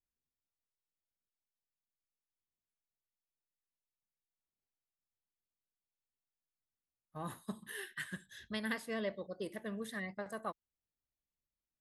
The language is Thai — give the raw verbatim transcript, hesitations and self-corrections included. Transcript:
อ๋อไม่น่าเชื่อเลยปกติถ้าเป็นผู้ชายเขาจะตอบ